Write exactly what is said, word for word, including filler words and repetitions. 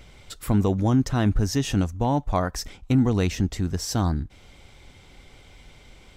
from the one-time position of ballparks in relation to the Sun.